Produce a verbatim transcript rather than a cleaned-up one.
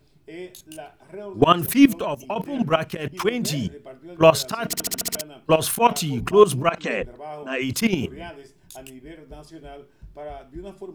One-fifth of open bracket twenty plus thirty plus forty close bracket na eighteen.